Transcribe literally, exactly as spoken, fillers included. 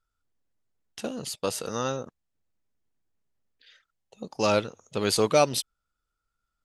Então, se passa nada. Então, claro, também sou calmo.